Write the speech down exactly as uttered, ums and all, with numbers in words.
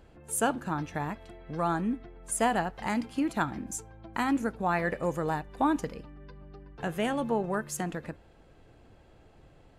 subcontract, run, setup, and queue times, and required overlap quantity. Available work center capacity